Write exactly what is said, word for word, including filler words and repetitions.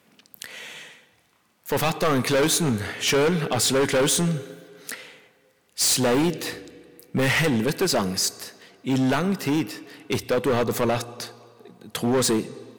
Forfatteren Klausen selv, Aslaug Klausen, sleit med helvetesangst i lang tid etter at hun hadde forlatt troen sin.